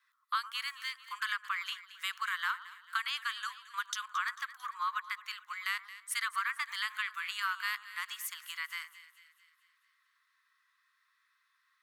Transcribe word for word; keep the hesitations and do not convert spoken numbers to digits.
அங்கிருந்து குண்டலப்பள்ளி, வெபுரலா, கனேகல்லு மற்றும் அனந்தபூர் மாவட்டத்தில் உள்ள சில வறண்ட நிலங்கள் வழியாக நதி செல்கிறது.